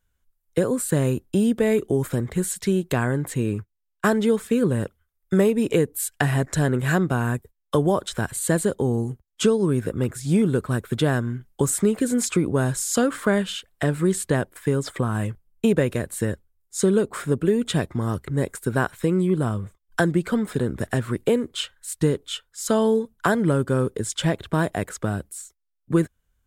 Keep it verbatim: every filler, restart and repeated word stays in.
It'll say eBay Authenticity Guarantee, and you'll feel it. Maybe it's a head-turning handbag, a watch that says it all, jewelry that makes you look like the gem, or sneakers and streetwear so fresh every step feels fly. eBay gets it. So look for the blue check mark next to that thing you love, and be confident that every inch, stitch, sole, and logo is checked by experts. With